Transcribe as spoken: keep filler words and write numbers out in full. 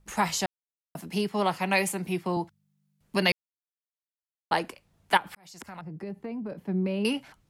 pressure for people. Like I know some people, when they like that pressure is kind of like a good thing, but for me,